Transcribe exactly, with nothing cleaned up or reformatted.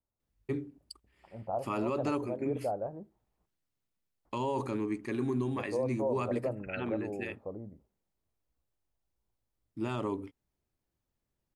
انت عارف ان هو فالواد كان ده لو كان احتمال كان يرجع الاهلي. اه كانوا بيتكلموا ان هم بس هو عايزين اتصاب يجيبوه قبل كاس غالبا، العالم اللي جاله اتلعب. صليبي. لا يا راجل.